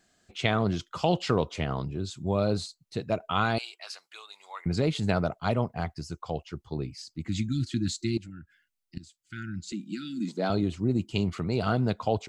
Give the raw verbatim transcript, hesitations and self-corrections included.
challenges, cultural challenges, was to, that I, as I'm building new organizations now, that I don't act as the culture police, because you go through this stage where, as founder and C E O, these values really came from me. I'm the culture